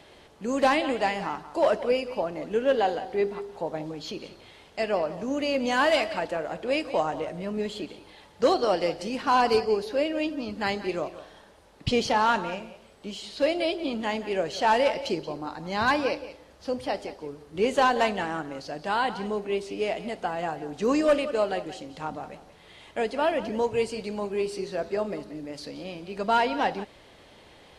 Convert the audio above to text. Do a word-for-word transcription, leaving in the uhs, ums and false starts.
လူတိုင်းလူတိုင်းဟာကိုယ့်အတွေးခေါ်နဲ့လွတ်လွတ်လပ်လပ်တွေးခေါ်ပိုင်ခွင့်ရှိတယ်အဲ့တော့လူတွေများတဲ့အခါကျတော့အတွေးခေါ်ရလေအမျိုးမျိုးရှိတယ်သို့တော်လည်းဒီဟာတွေကိုဆွေးနွေးညှိနှိုင်းပြီးတော့အဖြေရှာရမယ်ဒီဆွေးနွေးညှိနှိုင်းပြီးတော့ရှာတဲ့အဖြေပေါ်မှာအများရဲ့ဆုံးဖြတ်ချက်ကိုလေးစားလိုက်နိုင်ရမယ်ဆိုတာဒါကဒီမိုကရေစီရဲ့အနှစ်သာရလို့ရိုးရိုးလေးပြောလိုက်လို့ရှိရင်ဒါပါပဲအဲ့တော့ကျမတို့ဒီမိုကရေစီဒီမိုကရေစီဆိုတာပြောမယ်ဆိုရင်ဒီကမ္ဘာကြီးမှာ